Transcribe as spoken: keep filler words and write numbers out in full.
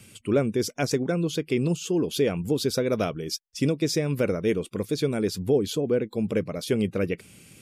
postulantes asegurándose que no solo sean voces agradables, sino que sean verdaderos profesionales voice-over con preparación y trayectoria.